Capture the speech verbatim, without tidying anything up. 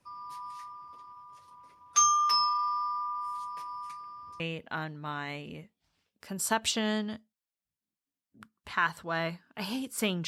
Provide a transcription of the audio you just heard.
On my conception pathway. I hate saying